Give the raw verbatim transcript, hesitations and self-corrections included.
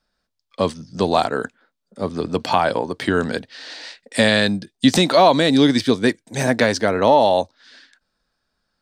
of the ladder, of the, the pile, the pyramid. And you think, oh man, you look at these people, they, man, that guy's got it all.